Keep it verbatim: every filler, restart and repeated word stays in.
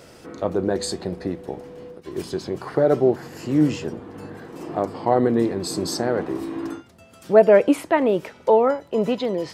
of the Mexican people. It's this incredible fusion of harmony and sincerity. Whether Hispanic or indigenous,